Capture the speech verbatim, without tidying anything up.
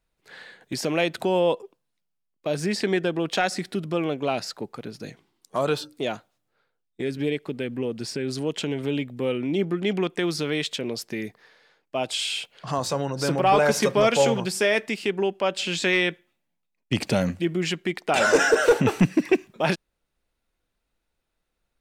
Mislim, lej, tako, pa zdi se mi, da je bilo včasih tudi bolj na glas, kot je zdaj. A, res? Ja. Jaz bi rekel, da je bilo, da se je vzvočanje veliko bolj, ni, ni bilo te ozaveščenosti. Pač, Aha, samo no, se pravi, ko si pršel v desetih, je bilo pač že... Peak time. Je bil že peak time.